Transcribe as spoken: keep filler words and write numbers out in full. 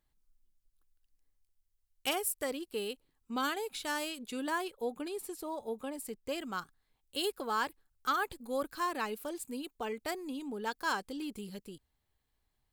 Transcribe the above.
S તરીકે, માણેકશાએ જુલાઈ ઓગણીસસો ઓગણસિત્તેરમાં એક વાર આઠ ગોરખા રાઇફલ્સની પલટનની મુલાકાત લીધી હતી.